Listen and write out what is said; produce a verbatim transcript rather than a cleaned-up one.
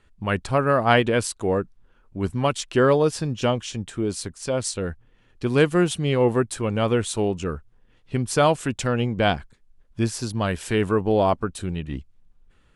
my Tartar-eyed escort, with much garrulous injunction to his successor, delivers me over to another soldier, himself returning back. This is my favorable opportunity.